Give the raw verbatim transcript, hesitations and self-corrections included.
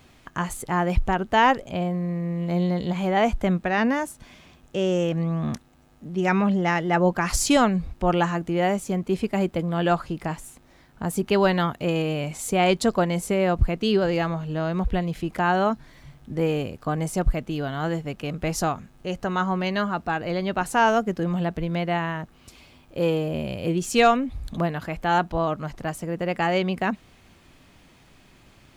a, a despertar en, en las edades tempranas, eh, digamos, la, la vocación por las actividades científicas y tecnológicas. Así que bueno, eh, se ha hecho con ese objetivo, digamos, lo hemos planificado de con ese objetivo, ¿no? Desde que empezó esto más o menos a par, el año pasado, que tuvimos la primera eh, edición, bueno, gestada por nuestra secretaria académica,